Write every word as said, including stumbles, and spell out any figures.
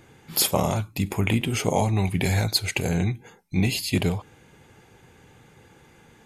Zwar die politische Ordnung wiederherzustellen, nicht jedoch